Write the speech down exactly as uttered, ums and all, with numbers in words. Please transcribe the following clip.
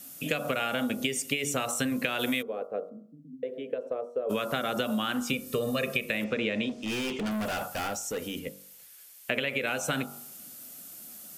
का प्रारंभ किसके शासन काल में हुआ था? का शासन हुआ था राजा मानसी तोमर के टाइम पर, यानी एक नंबर आपका सही है। अगला कि राजस्थान